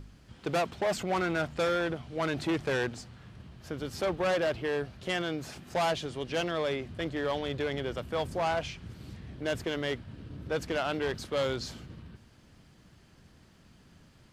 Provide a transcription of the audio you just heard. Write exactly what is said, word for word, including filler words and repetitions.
It's about plus one and a third, one and two thirds. Since it's so bright out here, Canon's flashes will generally think you're only doing it as a fill flash, and that's going to make, that's going to underexpose